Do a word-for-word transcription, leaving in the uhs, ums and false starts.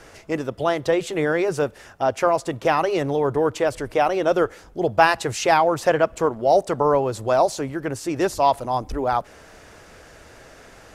into the plantation areas of uh, Charleston County and lower Dorchester County. Another little batch of showers headed up toward Walterboro as well. So you're going to see this off and on throughout